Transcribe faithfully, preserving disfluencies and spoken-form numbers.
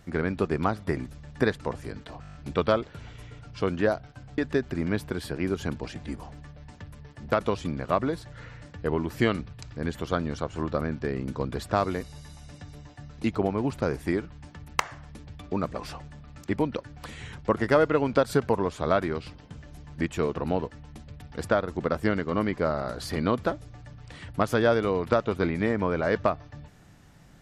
incremento de más del tres por ciento. En total, son ya siete trimestres seguidos en positivo. Datos innegables, evolución en estos años absolutamente incontestable y, como me gusta decir, un aplauso. Y punto. Porque cabe preguntarse por los salarios. Dicho de otro modo, ¿esta recuperación económica se nota? Más allá de los datos del INEM o de la EPA,